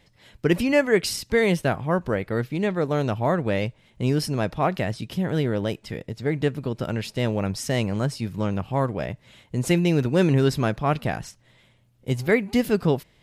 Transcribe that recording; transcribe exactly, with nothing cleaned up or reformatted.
But if you never experienced that heartbreak, or if you never learned the hard way and you listen to my podcast, you can't really relate to it. It's very difficult to understand what I'm saying unless you've learned the hard way. And same thing with women who listen to my podcast. It's very difficult